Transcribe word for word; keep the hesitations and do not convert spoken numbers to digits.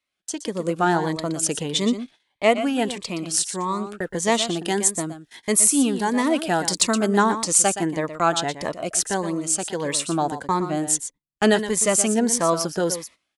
particularly violent on this occasion, Edwy entertained a strong prepossession against them, and seemed on that account determined not to second their project of expelling the seculars from all the convents, and of possessing themselves of those